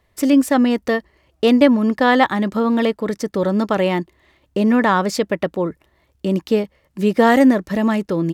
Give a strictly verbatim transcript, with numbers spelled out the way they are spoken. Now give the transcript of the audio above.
Counselling സമയത്ത് എൻറെ മുൻകാല അനുഭവങ്ങളെക്കുറിച്ച് തുറന്നുപറയാൻ എന്നോട് ആവശ്യപ്പെട്ടപ്പോൾ എനിക്ക് വികാരനിർഭരമായി തോന്നി.